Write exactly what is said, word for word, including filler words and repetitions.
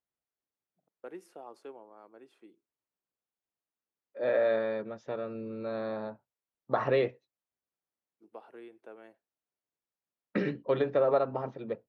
باريس عاصمة ما ما ليش فيه. آآ مثلًا بحرين. البحرين تمام. قُل لي أنت بقى بلد بحرف الب.